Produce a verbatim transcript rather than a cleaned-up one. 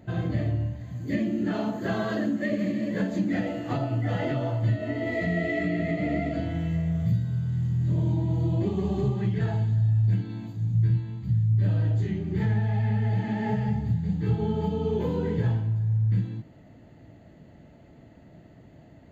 nhìn nào ra lần đi đã chính ngày hôm nay ở thôi đã đã chính ngày thôi đã